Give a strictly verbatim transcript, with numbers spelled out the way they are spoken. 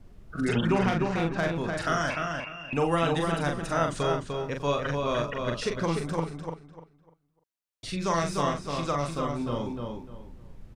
So we don't have the same type of time. No, we're on different type of time. So if a if a, if a chick comes and talks, she's on some, she's on some, you know,